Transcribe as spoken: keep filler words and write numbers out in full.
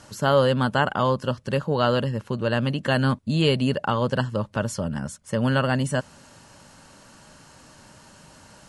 acusado de matar a otros tres jugadores de fútbol americano y herir a otras dos personas. Según la organización